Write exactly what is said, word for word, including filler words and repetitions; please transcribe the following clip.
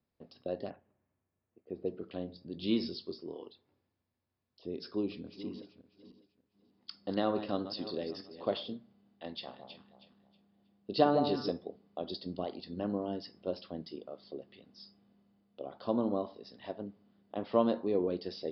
to their death, because they proclaimed that Jesus was Lord, to the exclusion of Caesar. And now we come to today's question and challenge. The challenge is simple. I just invite you to memorize verse twenty of Philippians. But our commonwealth is in heaven, and from it we await a Savior,